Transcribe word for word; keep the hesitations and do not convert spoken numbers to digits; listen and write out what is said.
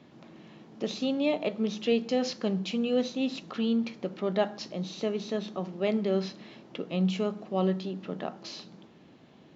The senior administrators continuously screened the products and services of vendors to ensure quality products.